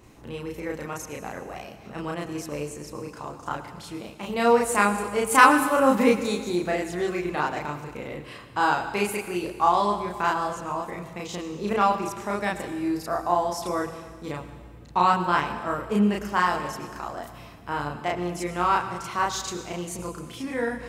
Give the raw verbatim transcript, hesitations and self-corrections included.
I mean, we figured there must be a better way. And one of these ways is what we call cloud computing. I know it sounds it sounds a little bit geeky, but it's really not that complicated. Uh, basically, all of your files and all of your information, even all of these programs that you use, are all stored, you know, online or in the cloud, as we call it. Um, that means you're not attached to any single computer